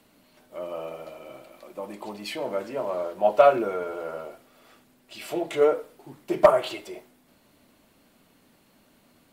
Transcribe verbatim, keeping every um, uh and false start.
euh, dans des conditions, on va dire, euh, mentales euh, qui font que t'es pas inquiété.